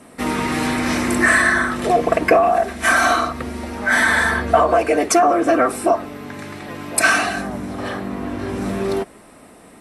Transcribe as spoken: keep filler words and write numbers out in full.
Oh my God. How am I going to tell her that her fault?